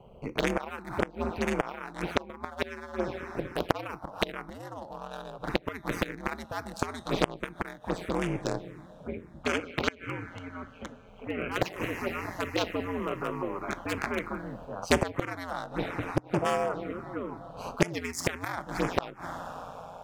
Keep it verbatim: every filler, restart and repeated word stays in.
e privati per quanto riguarda insomma magari il patronato era vero, eh, perché poi queste rivalità di solito sono sempre costruite per non è cambiato nulla da allora, sempre così siamo ancora arrivati, quindi vi scannate.